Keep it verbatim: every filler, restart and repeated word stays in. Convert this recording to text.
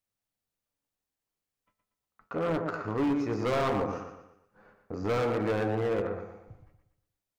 Как выйти замуж за миллионера?